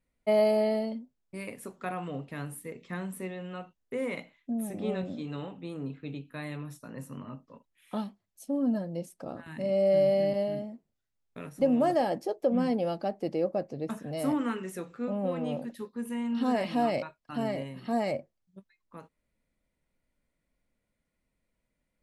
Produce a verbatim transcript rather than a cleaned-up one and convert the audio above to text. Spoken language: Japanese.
えー、で、そこからもうキャンセル、キャンセルになって、うん次のうん。日の便に振り替えましたね、その後。あ、そうなんですか。はい。うんうんうん。えだからー、でもまその、だちょっとうん。前に分かっててよかったですあ、そうね。なんですよ。う空港に行くん。直前ぐはいらいに分かはいったんはいで、はい。よかっ